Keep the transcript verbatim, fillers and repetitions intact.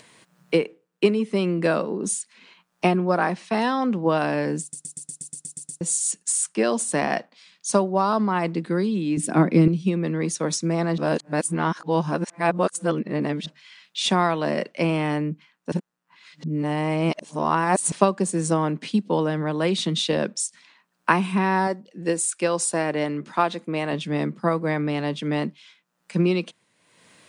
it, anything goes. And what I found was this skill set. So while my degrees are in human resource management, Charlotte, and the focuses on people and relationships, I had this skill set in project management, program management, communication,